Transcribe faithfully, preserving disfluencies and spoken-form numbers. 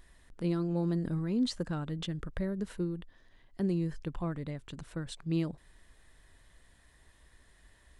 The young woman arranged the cottage and prepared the food, and the youth departed after the first meal.